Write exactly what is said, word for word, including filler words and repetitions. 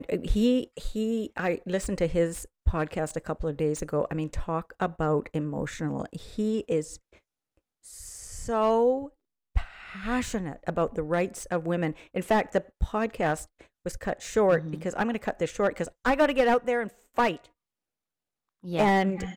he, he, I listened to his podcast a couple of days ago. I mean, talk about emotional. He is so passionate about the rights of women. In fact, the podcast was cut short mm-hmm. because I'm going to cut this short because I got to get out there and fight. Yeah. And